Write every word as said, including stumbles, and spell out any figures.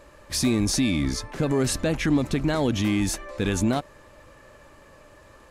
C N Cs cover a spectrum of technologies that is not